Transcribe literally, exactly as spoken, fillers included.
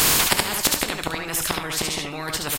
that's just going to bring this conversation more to the